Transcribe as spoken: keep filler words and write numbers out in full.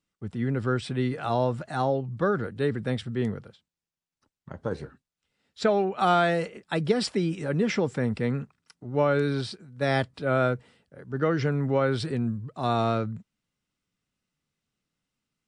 with the University of Alberta. David, thanks for being with us. My pleasure. So uh, I guess the initial thinking was that uh, Prigozhin was in uh,